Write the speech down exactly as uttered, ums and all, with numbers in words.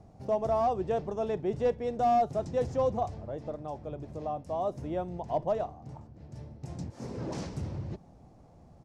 ಸಮರ ವಿಜಯಪುರದಲ್ಲಿ ಬಿಜೆಪಿಯಿಂದ ಸತ್ಯಶೋಧ, ರೈತರನ್ನ ಒಕ್ಕಲೆಬ್ಬಿಸಲ್ಲ ಅಂತ ಸಿಎಂ ಅಭಯ.